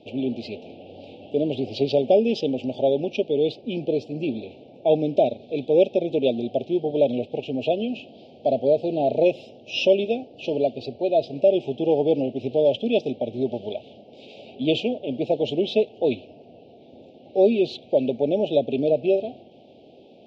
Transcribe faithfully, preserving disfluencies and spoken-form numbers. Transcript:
dos mil veintisiete. Tenemos dieciséis alcaldes, hemos mejorado mucho, pero es imprescindible aumentar el poder territorial del Partido Popular en los próximos años para poder hacer una red sólida sobre la que se pueda asentar el futuro gobierno del Principado de Asturias del Partido Popular. Y eso empieza a construirse hoy. Hoy es cuando ponemos la primera piedra